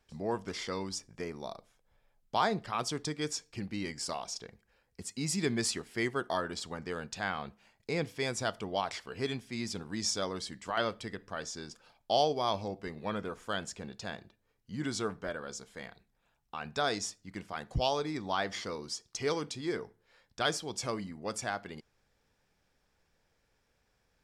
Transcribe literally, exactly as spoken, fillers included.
more of the shows they love. Buying concert tickets can be exhausting. It's easy to miss your favorite artist when they're in town, and fans have to watch for hidden fees and resellers who drive up ticket prices, all while hoping one of their friends can attend. You deserve better as a fan. On Dice, you can find quality live shows tailored to you. Dice will tell you what's happening